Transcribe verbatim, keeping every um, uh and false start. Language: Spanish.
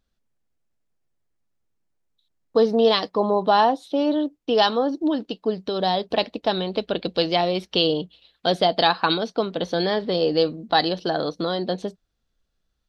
Pues mira, como va a ser, digamos, multicultural prácticamente, porque pues ya ves que, o sea, trabajamos con personas de, de varios lados, ¿no? Entonces